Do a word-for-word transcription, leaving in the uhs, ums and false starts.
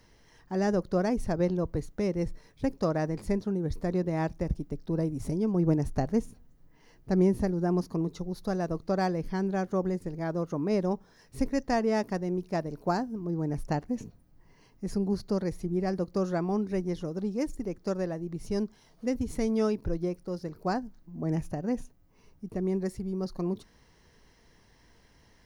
A la doctora Isabel López Pérez, rectora del Centro Universitario de Arte, Arquitectura y Diseño. Muy buenas tardes. También saludamos con mucho gusto a la doctora Alejandra Robles Delgado Romero, secretaria académica del C U A D. Muy buenas tardes. Es un gusto recibir al doctor Ramón Reyes Rodríguez, director de la División de Diseño y Proyectos del C U A D. Buenas tardes. Y también recibimos con mucho